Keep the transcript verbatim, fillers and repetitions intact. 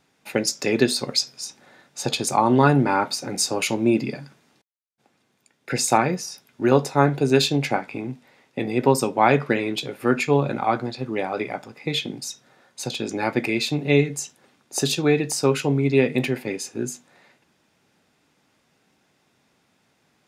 reference data sources, such as online maps and social media. Precise, real-time position tracking enables a wide range of virtual and augmented reality applications, such as navigation aids, situated social media interfaces,